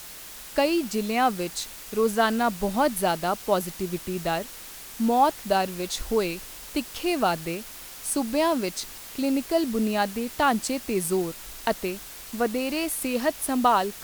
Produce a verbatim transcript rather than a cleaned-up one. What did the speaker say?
ਕਈ ਜ਼ਿਲ੍ਹਿਆਂ ਵਿੱਚ ਰੋਜ਼ਾਨਾ ਬਹੁਤ ਜ਼ਿਆਦਾ ਪੌਜ਼ੀਟੀਵਿਟੀ ਦਰ, ਮੌਤ ਦਰ ਵਿੱਚ ਹੋਏ ਤਿੱਖੇ ਵਾਧੇ, ਸੂਬਿਆਂ ਵਿੱਚ ਕਲੀਨਿਕਲ ਬੁਨਿਆਦੀ ਢਾਂਚੇ ਤੇ ਜ਼ੋਰ ਅਤੇ ਵਧੇਰੇ ਸਿਹਤ ਸੰਭਾਲ